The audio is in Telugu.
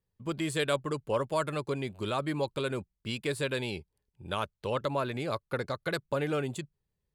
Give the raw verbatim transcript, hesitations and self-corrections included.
కలుపు తీసేటప్పుడు పొరపాటున కొన్ని గులాబీ మొక్కలను పీకేసాడని నా తోటమాలిని అక్కడికక్కడే పనిలోంచి